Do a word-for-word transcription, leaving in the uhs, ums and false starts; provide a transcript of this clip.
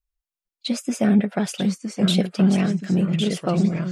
Just the sound of rustling and shifting round coming through the foam.